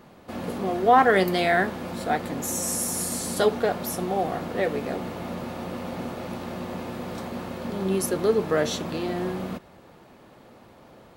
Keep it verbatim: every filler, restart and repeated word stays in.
Put more water in there so I can soak up some more. There we go. And use the little brush again.